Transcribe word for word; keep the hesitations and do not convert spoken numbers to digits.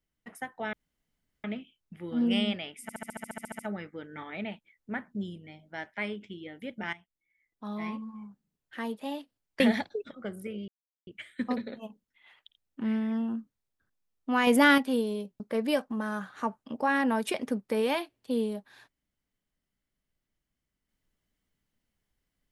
giác quan ấy, vừa nghe Ừ. này, xong, xong rồi vừa nói này, mắt nhìn này, và tay thì uh, viết bài. Ồ, Đấy. hay thế. Tỉnh. Không có gì. Ok. Ừm, Ngoài ra thì cái việc mà học qua nói chuyện thực tế ấy thì